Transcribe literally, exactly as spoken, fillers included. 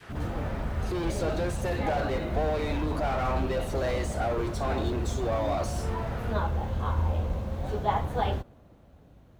He suggested that the boy look around the place and return in two hours. Not that high. So that's like